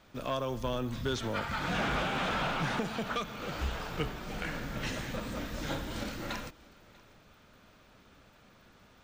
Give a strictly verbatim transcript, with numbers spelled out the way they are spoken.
Otto von Bismarck.